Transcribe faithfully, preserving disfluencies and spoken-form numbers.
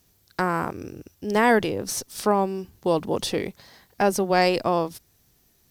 um, narratives from World War Two as a way of